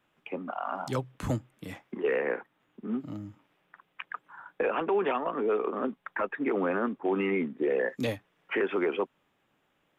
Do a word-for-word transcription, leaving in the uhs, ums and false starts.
했나. 역풍. 예. 예. 음? 음. 한동훈 장관 같은 경우에는 본인이 이제 네. 계속해서